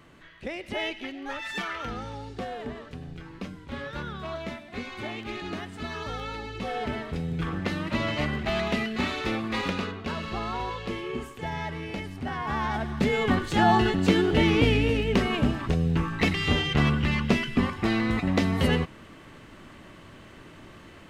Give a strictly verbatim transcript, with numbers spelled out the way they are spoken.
Can't take it much longer. Can't take it much longer. I won't be satisfied till I'm sure that you need me.